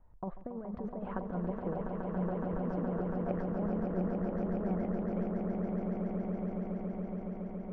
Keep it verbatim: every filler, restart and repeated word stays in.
Off they went as they had done before, and went exploring the planet.